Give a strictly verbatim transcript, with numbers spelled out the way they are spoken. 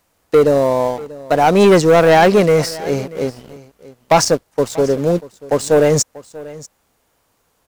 pero para mí ayudarle a alguien es, es, es pasa por sobre, por sobre